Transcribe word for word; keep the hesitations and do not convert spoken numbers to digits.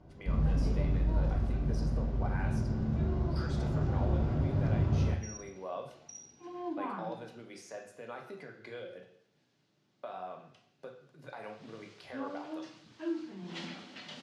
me on this statement, but I think this is the last Christopher Nolan movie that I genuinely love. Like, all of his movies since then I think are good, um, but I don't really care about them.